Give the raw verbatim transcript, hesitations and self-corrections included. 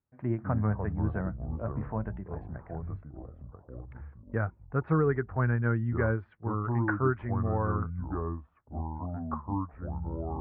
convert the user uh, before the device backup. Yeah, that's a really good point. I know you guys were encouraging more.